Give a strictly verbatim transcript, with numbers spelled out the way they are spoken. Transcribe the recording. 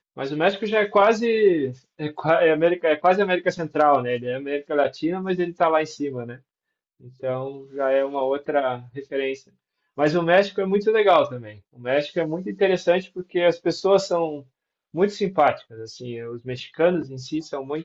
Mas o México já é quase é, qua- é América, é quase América Central, né? Ele é América Latina, mas ele está lá em cima, né? Então já é uma outra referência. Mas o México é muito legal também. O México é muito interessante porque as pessoas são muito simpáticas, assim, os mexicanos em si são muito